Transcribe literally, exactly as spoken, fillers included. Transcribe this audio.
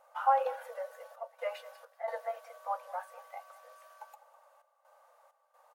high incidence in populations with elevated body mass indexes.